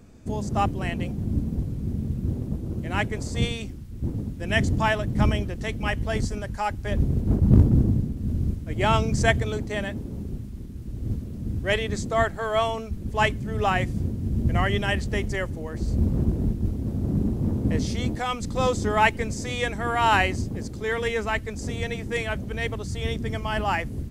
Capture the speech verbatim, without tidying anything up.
Full stop landing. And I can see the next pilot coming to take my place in the cockpit, a young second lieutenant, ready to start her own flight through life in our United States Air Force. As she comes closer, I can see in her eyes, as clearly as I can see anything, I've been able to see anything in my life,